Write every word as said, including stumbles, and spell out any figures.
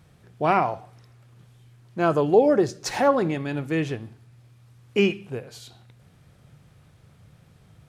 Wow. Now the Lord is telling him in a vision, eat this.